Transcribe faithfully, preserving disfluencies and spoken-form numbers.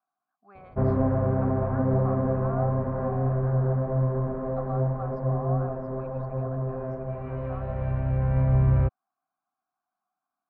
which I heard talked about uh, a lot last fall. I was waitressing at like a San Diego shop.